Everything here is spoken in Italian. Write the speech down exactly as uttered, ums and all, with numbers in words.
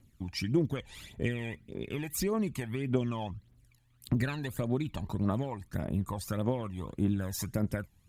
Dunque, eh, elezioni che vedono grande favorito ancora una volta in Costa d'Avorio il settantatré